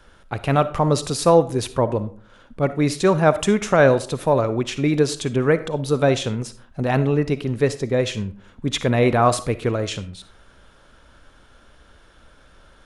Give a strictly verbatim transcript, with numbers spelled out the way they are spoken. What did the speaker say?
I cannot promise to solve this problem, but we still have two trails to follow which lead us to direct observations and analytic investigation, which can aid our speculations.